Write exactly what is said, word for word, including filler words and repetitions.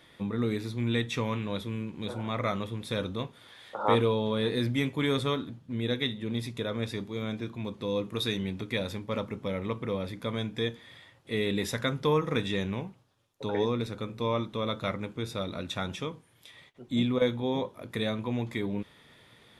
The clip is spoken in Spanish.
nombre lo dice, es un lechón, no es un, no es un marrano, es un cerdo. Ajá. Pero e- es bien curioso, mira que yo ni siquiera me sé obviamente como todo el procedimiento que hacen para prepararlo, pero básicamente eh, le sacan todo el relleno, Ok. todo, le sacan toda, toda la carne pues al, al chancho y Ujú. luego crean como que un